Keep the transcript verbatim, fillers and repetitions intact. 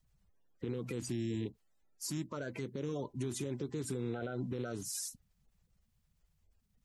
sino que sí, sí, ¿para qué? Pero yo siento que es una la- de las